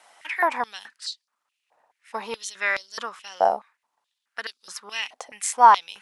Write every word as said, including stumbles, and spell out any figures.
It hurt her much, for he was a very little fellow, but it was wet and slimy.